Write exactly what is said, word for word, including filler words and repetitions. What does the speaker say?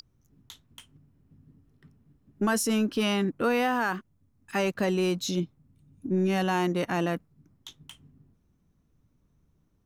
Masinke'en ɗo yaha haikaleji nyalande alat.